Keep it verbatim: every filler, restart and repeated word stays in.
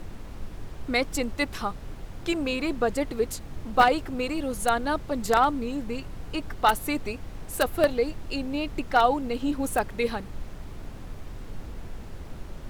ਮੈਂ ਚਿੰਤਤ ਹਾਂ ਕੀ ਮੇਰੇ ਬਜਟ ਵਿੱਚ ਬਾਈਕ ਮੇਰੇ ਰੋਜ਼ਾਨਾ ਪੰਜਾਹ ਮੀਲ ਦੇ ਇੱਕ ਪਾਸੇ 'ਤੇ ਸਫ਼ਰ ਲਈ ਇੰਨੇ ਟਿਕਾਊ ਨਹੀਂ ਹੋ ਸਕਦੇ ਹਨ।